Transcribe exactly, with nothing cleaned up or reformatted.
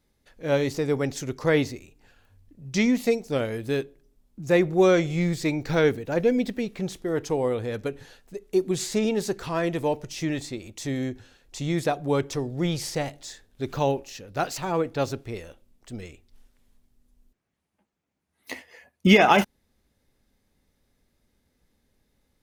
Uh, you say they went sort of crazy. Do you think, though, that they were using COVID? I don't mean to be conspiratorial here, but th- it was seen as a kind of opportunity to, to use that word, to reset the culture. That's how it does appear to me. Yeah, I